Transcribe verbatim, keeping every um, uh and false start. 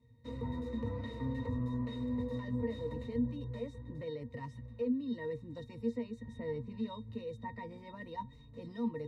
Alfredo Vicenti es de letras. En mil novecientos dieciséis se decidió que esta calle llevaría el nombre